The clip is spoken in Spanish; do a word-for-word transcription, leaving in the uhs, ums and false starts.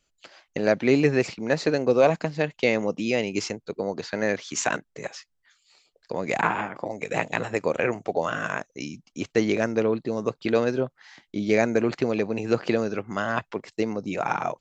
En la playlist del gimnasio tengo todas las canciones que me motivan y que siento como que son energizantes, así. Como que, ah, como que te dan ganas de correr un poco más y, y estás llegando a los últimos dos kilómetros y llegando al último le pones dos kilómetros más porque estás motivado.